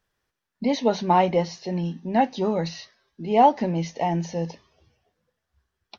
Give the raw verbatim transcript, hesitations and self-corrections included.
"This was my destiny, not yours," the alchemist answered.